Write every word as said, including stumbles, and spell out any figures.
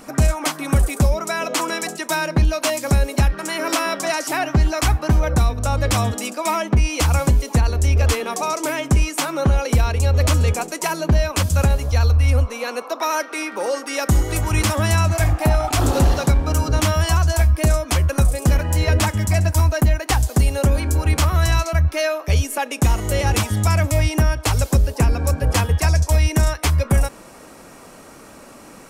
ਤੇ ਉਹ ਮੱਟੀ ਮੱਟੀ ਤੋਰ ਵੈਲ ਪੁਣੇ ਵਿੱਚ ਪੈਰ ਬਿੱਲੋ ਦੇਖ ਲੈ ਨੀ ਜੱਟ ਨੇ ਹਲਾਇਆ ਪਿਆ ਸ਼ਹਿਰ ਬਿੱਲੋ ਗੱਭਰੂ ਟੌਪ ਦਾ ਤੇ ਟੌਪ ਦੀ ਕੁਆਲਿਟੀ ਯਾਰਾਂ ਵਿੱਚ ਚੱਲਦੀ ਕਦੇ ਨਾ ਫਾਰਮੈਲਿਟੀ ਸਨ ਨਾਲ ਯਾਰੀਆਂ ਤੇ ਖੁੱਲੇ ਖੱਤ ਚੱਲਦੇ ਮਿੱਤਰਾਂ ਦੀ ਚੱਲਦੀ ਹੁੰਦੀ ਆ ਨਿੱਤ ਪਾਰਟੀ ਬੋਲਦੀ ਆ ਤੂਤੀ ਪੂਰੀ ਤਾਂ ਯਾਦ ਰੱਖਿਓ ਗੱਭਰੂ ਦਾ ਗੱਭਰੂ ਦਾ ਨਾਂ ਯਾਦ ਰੱਖਿਓ ਮਿਡਲ ਫਿੰਗਰ ਜੀ ਆ ਚੱਕ ਕੇ ਦਿਖਾਉਂਦਾ ਜਿਹੜੇ ਜੱਟ ਦੀ ਨਰੋਈ ਪੂਰੀ ਬਾਹ ਯਾਦ ਰੱਖਿਓ ਕਈ ਸਾਡੀ ਕਰਦੇ ਆ ਰੀਸ ਪਰ ਹੋਈ ਨਾ ਚੱਲ ਪੁੱਤ ਚੱਲ ਪੁੱਤ ਚੱਲ ਚੱਲ ਕੋਈ ਨਾ ਇੱਕ ਬਿਨਾ